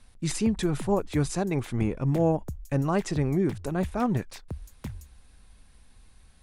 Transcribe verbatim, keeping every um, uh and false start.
You seem to have thought you're sending for me a more enlightening move than I found it.